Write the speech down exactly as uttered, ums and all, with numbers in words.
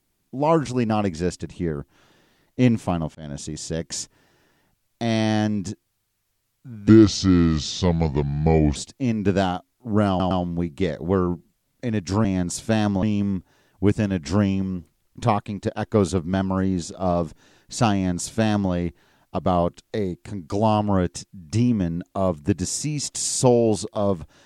largely non-existent here in Final Fantasy six. And this is some of the most into that realm we get. We're in a dream's family within a dream, talking to echoes of memories of Cyan's family about a conglomerate demon of the deceased souls of